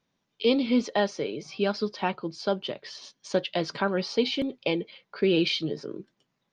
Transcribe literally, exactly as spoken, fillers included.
In his essays he also tackled subjects such as conservation and creationism.